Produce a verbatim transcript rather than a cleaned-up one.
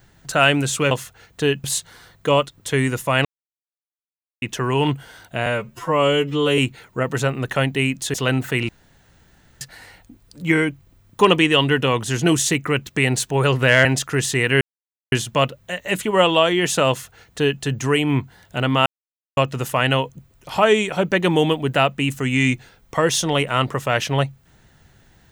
time the Swift to got to the final. Tyrone uh, proudly representing the county to Linfield. You're going to be the underdogs. There's no secret being spoiled there against Crusaders. But if you were to allow yourself to, to dream and imagine you got to the final, how how big a moment would that be for you personally and professionally?